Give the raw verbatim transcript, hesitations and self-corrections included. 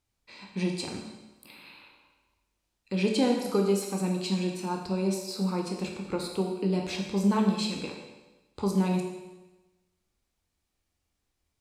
życiem. Życie w zgodzie z fazami Księżyca to jest, słuchajcie, też po prostu lepsze poznanie siebie. Poznanie